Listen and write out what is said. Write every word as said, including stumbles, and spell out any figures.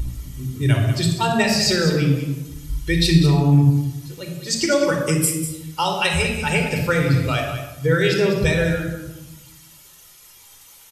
you know, just unnecessarily bitch and moan. Like, just get over it. It's, I'll, I hate, I hate the phrase, but there is no better